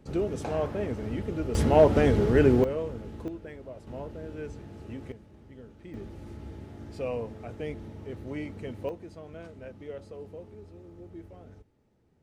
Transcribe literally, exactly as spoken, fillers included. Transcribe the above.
Doing the small things, and you can do the small things really well. And the cool thing about small things is you can you can repeat it. So I think if we can focus on that and that be our sole focus, we'll, we'll be fine.